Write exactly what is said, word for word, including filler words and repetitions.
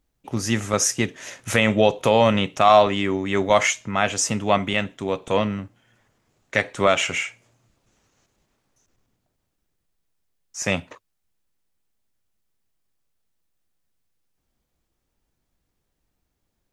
Inclusive a seguir vem o outono e tal, e eu, eu gosto mais assim do ambiente do outono. O que é que tu achas? Sim,